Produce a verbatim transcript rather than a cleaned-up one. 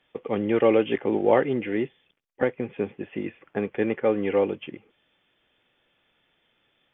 work on neurological war injuries, Parkinson's disease, and clinical neurology.